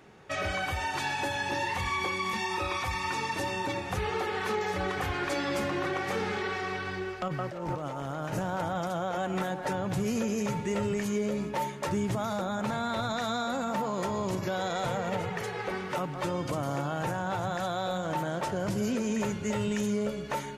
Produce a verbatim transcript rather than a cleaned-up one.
अब दोबारा न कभी दिल ये दीवाना होगा, अब दोबारा न कभी दिल ये